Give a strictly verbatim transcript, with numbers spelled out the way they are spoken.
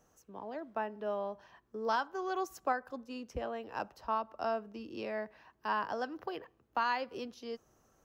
Smaller bundle. Love the little sparkle detailing up top of the ear. Uh, eleven point five inches.